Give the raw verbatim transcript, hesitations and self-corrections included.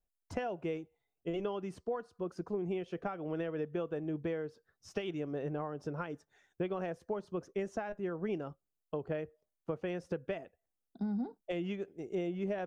tailgate. And, you know, these sports books, including here in Chicago, whenever they build that new Bears stadium in Arlington Heights, they're going to have sports books inside the arena, okay, for fans to bet. Mm-hmm. And you and you have